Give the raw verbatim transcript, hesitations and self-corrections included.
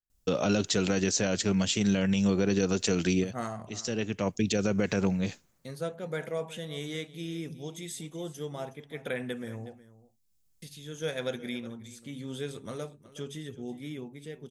अलग चल रहा है, जैसे आजकल मशीन लर्निंग वगैरह ज्यादा चल रही है, हाँ इस हाँ। तरह के टॉपिक ज्यादा बेटर होंगे। इन सब का बेटर ऑप्शन यही है कि वो चीज सीखो जो मार्केट के ट्रेंड में हो, चीजों जो एवरग्रीन हो, जिसकी यूजेस मतलब जो चीज होगी होगी चाहे कुछ